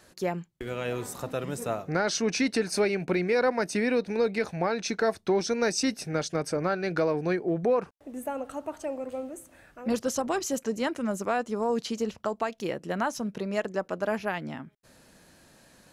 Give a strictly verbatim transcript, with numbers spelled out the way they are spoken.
Наш учитель своим примером мотивирует многих мальчиков тоже носить наш национальный головной убор. Между собой все студенты называют его учитель в колпаке. Для нас он пример для подражания.